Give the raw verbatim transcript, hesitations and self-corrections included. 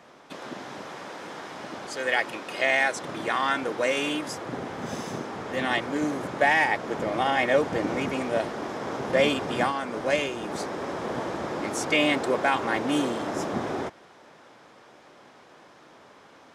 so that I can cast beyond the waves. Then I move back with the line open, leaving the bait beyond the waves, and stand to about my knees.